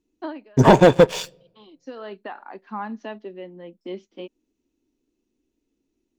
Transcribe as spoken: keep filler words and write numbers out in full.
Like, uh, so like the uh, concept of in like this day